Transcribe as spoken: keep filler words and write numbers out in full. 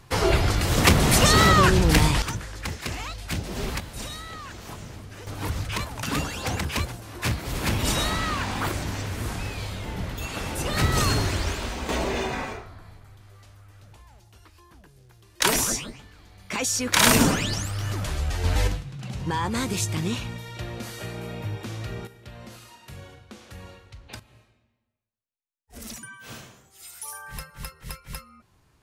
ほどにもない。よし、回収完了。まあまあでしたね。